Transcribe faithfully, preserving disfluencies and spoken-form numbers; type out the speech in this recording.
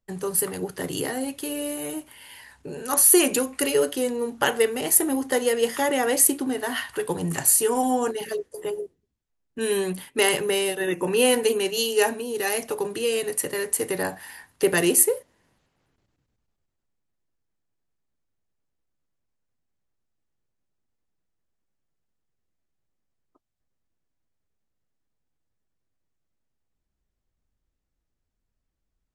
Entonces me gustaría de que, no sé, yo creo que en un par de meses me gustaría viajar y a ver si tú me das recomendaciones, algo que, mm, me, me recomiendes y me digas, mira, esto conviene, etcétera, etcétera. ¿Te parece?